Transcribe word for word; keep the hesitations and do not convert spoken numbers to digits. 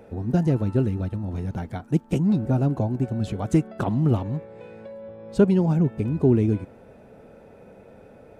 唔單止係為咗你，為咗我，為咗大家，你竟然夠膽講啲咁嘅說話，即係咁諗，所以變咗我喺度警告你嘅。